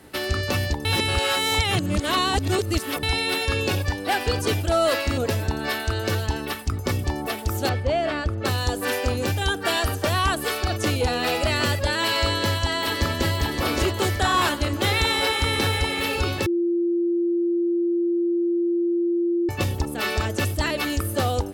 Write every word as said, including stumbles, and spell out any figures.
Na cruz eu vim te procurar. Vamos fazer as pazes. Tenho tantas frases pra te agradar. Onde tu tá, neném? Saudade sai, me solta.